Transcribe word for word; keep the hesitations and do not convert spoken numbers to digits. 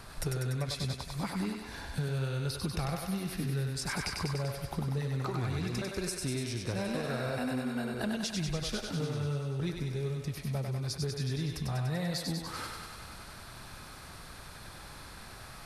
المرشي نسمح لي الناس الكل تعرفني في المساحات الكبرى في الكل دائما مع عائلتي برستيج. لا لا انا ما نشبه برشا وريتني داير انت في بعض المناسبات جريت مع الناس و